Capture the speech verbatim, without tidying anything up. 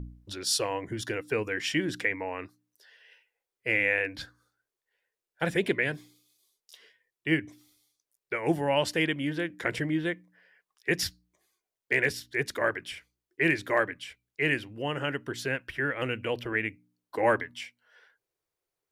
song "Who's Gonna Fill Their Shoes" came on, and I had to think it, man, dude. The overall state of music, country music, it's man, it's it's garbage. It is garbage. It is one hundred percent pure, unadulterated garbage.